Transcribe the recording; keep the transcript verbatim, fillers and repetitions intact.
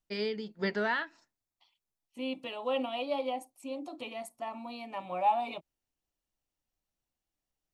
Eric, ¿verdad? Sí, pero bueno, ella ya siento que ya está muy enamorada y